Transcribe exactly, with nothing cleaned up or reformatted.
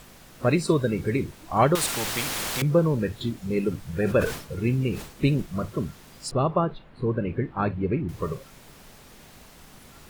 பரிசோதனைகளில் otoscopy, tympanometry, மேலும் weber, Rinne, ping மற்றும் ஸ்வாபாச் சோதனைகள் ஆகியவை உட்படும்.